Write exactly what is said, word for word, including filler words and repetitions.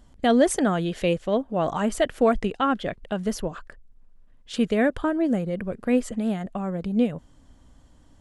Now listen, all ye faithful, while I set forth the object of this walk." She thereupon related what Grace and Anne already knew.